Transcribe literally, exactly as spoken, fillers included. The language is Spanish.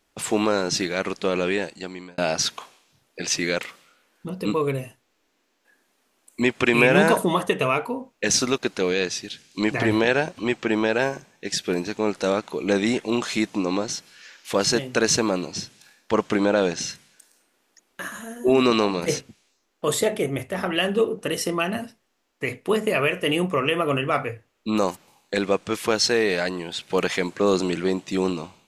fuma cigarro toda la vida y a mí me da asco el cigarro. No te M- puedo creer. Mi ¿Y nunca primera, fumaste tabaco? eso es lo que te voy a decir. Mi Dale. primera, mi primera experiencia con el tabaco, le di un hit nomás. Fue hace Sí. tres semanas, por primera vez. Uno nomás. Eh, o sea que me estás hablando tres semanas después de haber tenido un problema con el vape. No, el vape fue hace años, por ejemplo dos mil veintiuno.